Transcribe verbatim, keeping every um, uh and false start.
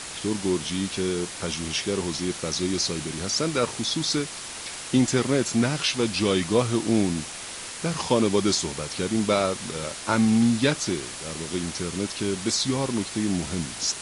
دکتر گرجی که پژوهشگر حوزه فضایی سایبری هستن در خصوص اینترنت، نقش و جایگاه اون در خانواده صحبت کردیم و امنیت در واقع اینترنت که بسیار نکته مهمی است.